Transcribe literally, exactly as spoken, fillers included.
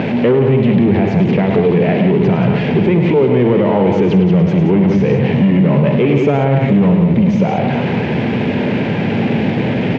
Everything you do has to be calculated at your time. The thing Floyd Mayweather always says when he's on T V, what do you say? You're either on the A side, or you're on the B side.